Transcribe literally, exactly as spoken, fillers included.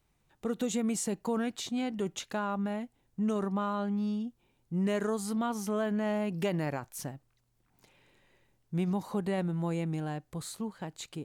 Protože my se konečně dočkáme normální, nerozmazlené generace. Mimochodem, moje milé posluchačky